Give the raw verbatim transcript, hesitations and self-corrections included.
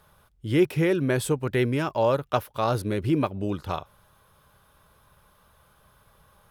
یہ کھیل میسوپوٹیمیا اور قفقاز میں بھی مقبول تھا۔